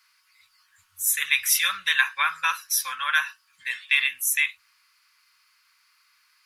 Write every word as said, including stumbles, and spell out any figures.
Selección de las bandas sonoras de Terence.